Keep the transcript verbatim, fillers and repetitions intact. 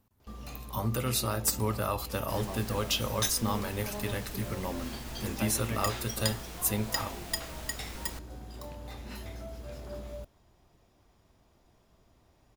Andererseits wurde auch der alte deutsche Ortsname nicht direkt übernommen, denn dieser lautete Tsingtau.